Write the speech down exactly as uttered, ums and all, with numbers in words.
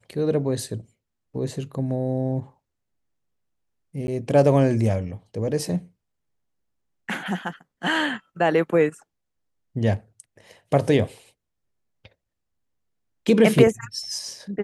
¿Qué otra puede ser? Puede ser como eh, trato con el diablo, ¿te parece? Dale, pues. Ya, parto yo. ¿Qué Empieza, prefieres?